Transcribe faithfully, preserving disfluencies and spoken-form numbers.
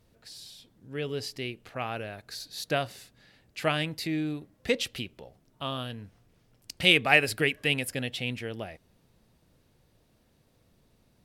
real estate products, stuff, trying to pitch people on, hey, buy this great thing, it's going to change your life.